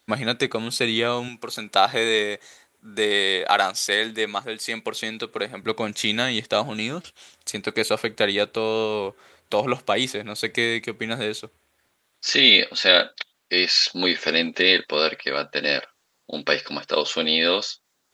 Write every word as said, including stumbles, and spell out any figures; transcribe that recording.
Imagínate cómo sería un porcentaje de, de arancel de más del cien por ciento, por ejemplo, con China y Estados Unidos. Siento que eso afectaría a todo, todos los países. No sé qué, qué opinas de eso. Sí, o sea, es muy diferente el poder que va a tener un país como Estados Unidos